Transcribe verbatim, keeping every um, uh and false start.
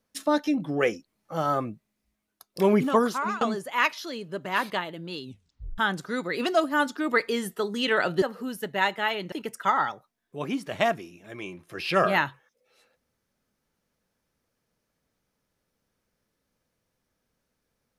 fucking great. Um, when we you know, first Carl is actually the bad guy to me, Hans Gruber. Even though Hans Gruber is the leader of the of who's the bad guy, and I think it's Carl. Well, he's the heavy. I mean, for sure. Yeah.